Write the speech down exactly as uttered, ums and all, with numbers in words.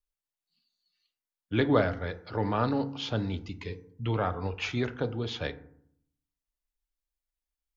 Le guerre romano-sannitiche durarono circa due secoli.